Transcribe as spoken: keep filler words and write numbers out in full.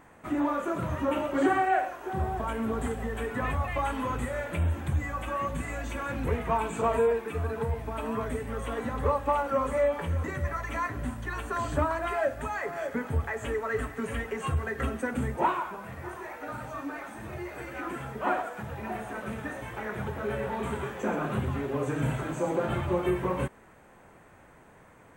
We can't solid, rough and rugged. Shine it. Before I say what I have to say, it's not what I contemplate. Tell her he wasn't so bad, he got it from